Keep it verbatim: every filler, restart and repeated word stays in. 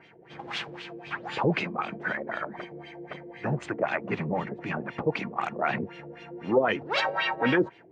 Pokemon trainer? That's the guy giving orders behind the Pokemon, right? Right. And this